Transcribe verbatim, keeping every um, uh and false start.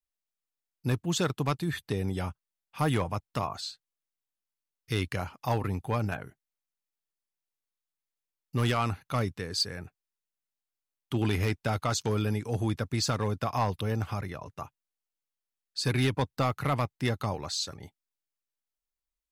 Ne pusertuvat yhteen ja hajoavat taas. Eikä aurinkoa näy. Nojaan kaiteeseen. Tuuli heittää kasvoilleni ohuita pisaroita aaltojen harjalta. Se riepottaa kravattia kaulassani.